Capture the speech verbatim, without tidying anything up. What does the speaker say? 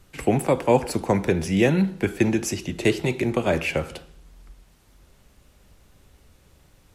Stromverbrauch zu kompensieren, befindet sich die Technik in Bereitschaft.